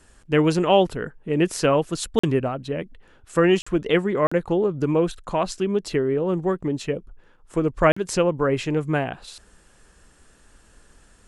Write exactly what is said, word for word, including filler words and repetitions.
There was an altar, in itself a splendid object, furnished with every article of the most costly material and workmanship, for the private celebration of Mass.